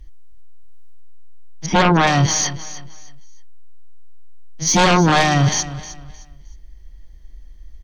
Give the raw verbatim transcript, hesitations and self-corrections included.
zealous, zealous,